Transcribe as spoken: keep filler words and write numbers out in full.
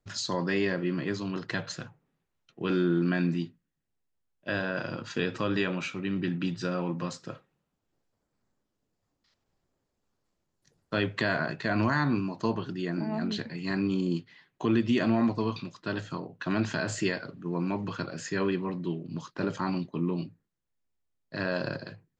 في السعودية بيميزهم الكبسة والمندي. آه، في إيطاليا مشهورين بالبيتزا والباستا. طيب ك... كأنواع المطابخ دي يعني يعني ش- يعني كل دي أنواع مطابخ مختلفة، وكمان في آسيا والمطبخ الآسيوي برضو مختلف عنهم كلهم. آه